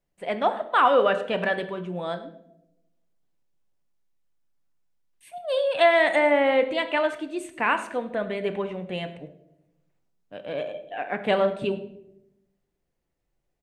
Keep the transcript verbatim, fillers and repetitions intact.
É normal, eu acho, quebrar depois de um ano. Sim, é, é, tem aquelas que descascam também depois de um tempo. É, é, aquela que.